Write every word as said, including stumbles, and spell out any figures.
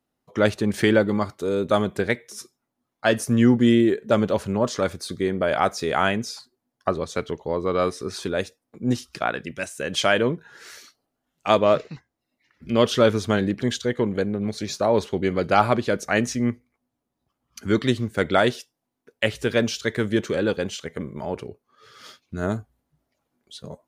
gleich den Fehler gemacht, äh, damit direkt als Newbie damit auf eine Nordschleife zu gehen bei A C eins, also Assetto Corsa. Das ist vielleicht nicht gerade die beste Entscheidung, aber Nordschleife ist meine Lieblingsstrecke und wenn, dann muss ich es da ausprobieren, weil da habe ich als einzigen wirklichen Vergleich echte Rennstrecke, virtuelle Rennstrecke mit dem Auto. Ne? So.